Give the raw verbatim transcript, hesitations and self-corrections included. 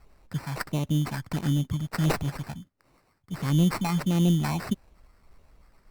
Gefasst werden, sagte eine Polizeisprecherin. Die Sammlungsmaßnahmen laufen